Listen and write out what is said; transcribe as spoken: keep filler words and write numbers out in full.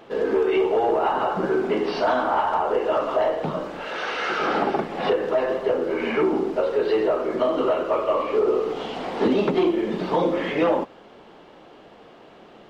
Le héros arabe, le médecin arabe avec un prêtre. C'est pas le terme de joue, parce que ces arguments ne valent pas grand-chose. L'idée d'une fonction